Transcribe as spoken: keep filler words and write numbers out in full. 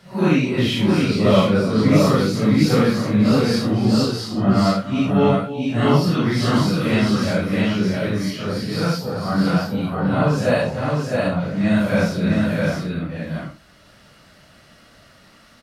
equity issues as well, because the resources, the resources in those schools are not equal, and also the resources that families have, families that have reached are successful are not equal. How is that, how is that manifested, manifested in the pandemic?